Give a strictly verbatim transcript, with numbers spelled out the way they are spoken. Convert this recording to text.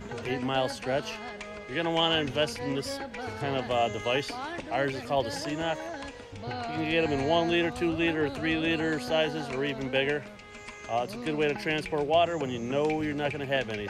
eight mile stretch. You're going to want to invest in this kind of uh, device. Ours is called a C N O C. You can get them in one liter, two liter, or three liter sizes, or even bigger. Uh, it's a good way to transport water when you know you're not going to have any.